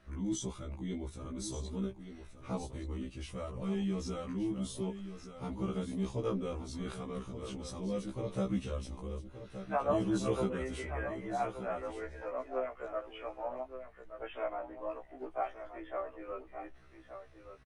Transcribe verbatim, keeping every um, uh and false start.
رو سخنگوی محترم سازمان هواپیمایی کشور آقای یازرلو، دوست و همکار قدیمی خودم در حوزه خبر خدمت شما سلام عرض می‌کنم، تبریک عرض می‌کنم. این روز رو خدمت شما. عرض ادب و احترام دارم خدمت شما و شنوندگان خوب و پخش شبکه رادیویی.